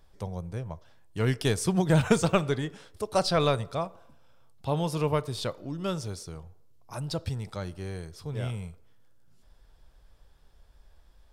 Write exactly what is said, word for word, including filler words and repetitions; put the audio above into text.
했던 건데 막 열 개, 스무 개 하는 사람들이 똑같이 하려니까 밤옷으로 할 때 진짜 울면서 했어요. 안 잡히니까 이게 손이. Yeah.